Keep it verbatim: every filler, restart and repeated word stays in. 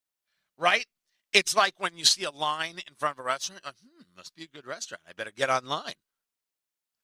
right? It's like when you see a line in front of a restaurant, like, hmm, must be a good restaurant. I better get online.